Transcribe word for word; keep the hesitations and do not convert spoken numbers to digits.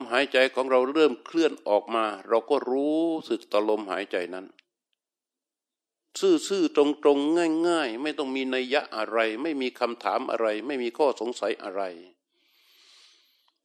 หายใจของเราเริ่มเคลื่อนออกมาเราก็รู้สึกต่อลมหายใจนั้นซื่อๆตรงๆง่ายๆไม่ต้องมีนัยยะอะไรไม่มีคำถามอะไรไม่มีข้อสงสัยอะไร